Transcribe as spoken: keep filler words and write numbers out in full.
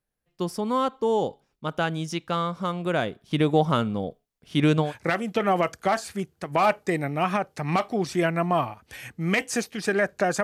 とその後またにじかんはんぐらい昼ご飯の昼の Ravintona ovat kasvit, vaatteina nahat, makuusia namaa. Metsästys elättää